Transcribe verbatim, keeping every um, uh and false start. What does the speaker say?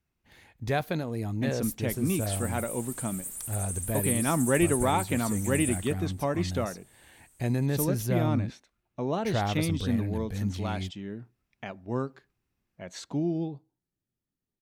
Definitely on this. And some this techniques is, um, for how to overcome it. Uh, the okay, and I'm ready to rock, and I'm ready to get this party started. And then this so is, So let's be um, honest. A lot has Travis changed in the world since last year. At work, at school,